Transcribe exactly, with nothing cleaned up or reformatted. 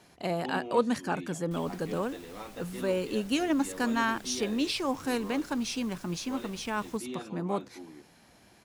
עוד מחקר כזה מאוד גדול, והגיעו למסקנה שמי שאוכל בין חמישים ל-חמישים וחמישה אחוז פחמימות